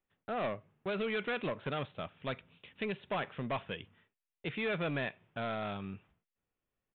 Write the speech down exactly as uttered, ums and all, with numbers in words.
Oh, where's all your dreadlocks and other stuff? Like, think of Spike from Buffy. If you ever met um,